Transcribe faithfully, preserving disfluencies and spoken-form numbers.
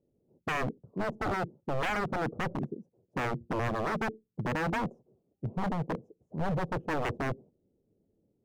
So let's start with the learning from the preferences. So the more we use it, the better it gets. And having this side hustle strategy